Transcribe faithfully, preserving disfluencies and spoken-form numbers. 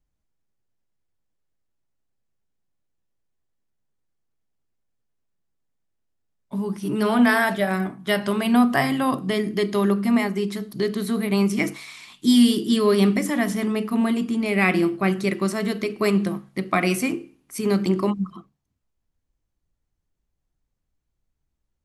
Ok, no, nada, ya, ya tomé nota de lo, de, de todo lo que me has dicho, de tus sugerencias, y, y voy a empezar a hacerme como el itinerario. Cualquier cosa yo te cuento, ¿te parece? Si no te incomoda.